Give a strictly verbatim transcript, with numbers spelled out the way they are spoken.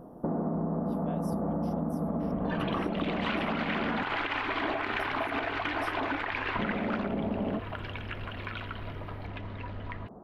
Ich weiß, wo ein Schatz versteckt ist.